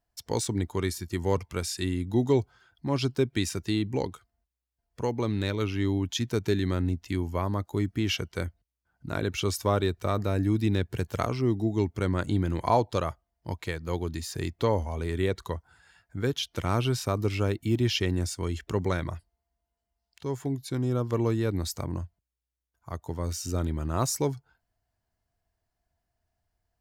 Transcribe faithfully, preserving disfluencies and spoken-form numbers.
Sposobni koristiti WordPress i Google, možete pisati i blog. Problem ne leži u čitateljima niti u vama koji pišete. Najljepša stvar je ta da ljudi ne pretražuju Google prema imenu autora, ok, dogodi se i to, ali rijetko, već traže sadržaj i rješenja svojih problema. To funkcionira vrlo jednostavno. Ako vas zanima naslov,